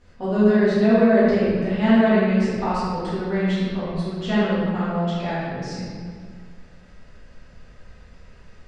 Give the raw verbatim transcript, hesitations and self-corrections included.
Although there is nowhere a date, the handwriting makes it possible to arrange the poems with general chronologic accuracy.